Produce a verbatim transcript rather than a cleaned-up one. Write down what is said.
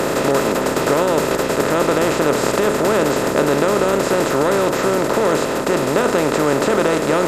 Morton, Gaunt. The combination of stiff winds and the no-nonsense Royal Troon course did nothing to intimidate young